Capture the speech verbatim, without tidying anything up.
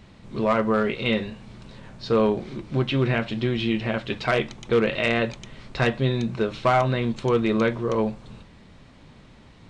library in. So what you would have to do is you'd have to type, go to add, type in the file name for the Allegro